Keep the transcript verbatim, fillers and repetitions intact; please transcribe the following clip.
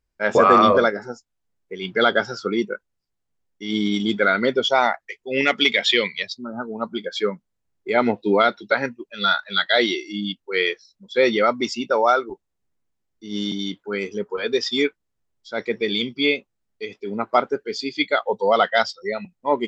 O sea, te limpia la Wow. casa, te limpia la casa solita. Y literalmente, o sea, es con una aplicación, ya se maneja con una aplicación. Digamos, tú vas, tú estás en, tu- en la, en la calle y pues, no sé, llevas visita o algo y pues le puedes decir, o sea, que te limpie este, una parte específica o toda la casa, digamos, no, que